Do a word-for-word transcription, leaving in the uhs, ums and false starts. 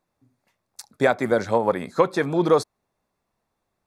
piaty verš hovorí, choďte v múdrosti